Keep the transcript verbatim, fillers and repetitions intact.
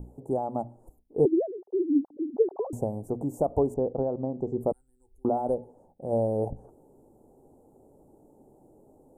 chiama, eh, nel senso, chissà poi se realmente si farà inoculare eh,